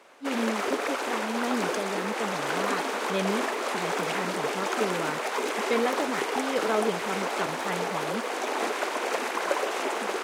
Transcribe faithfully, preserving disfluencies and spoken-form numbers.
ยินทุกๆครั้งนะหญิงจะย้ำเสมอว่าเน้นสายสัมพันธ์ของครอบครัวเป็นลักษณะที่เราเห็นความสำคัญของ